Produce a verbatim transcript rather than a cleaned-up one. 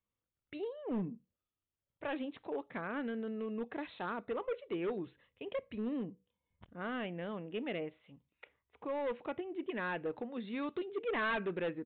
Pin pra gente colocar no, no, no crachá. Pelo amor de Deus. Quem quer pin? Ai, não, ninguém merece. Ficou, ficou até indignada. Como o Gil, eu tô indignado, Brasil.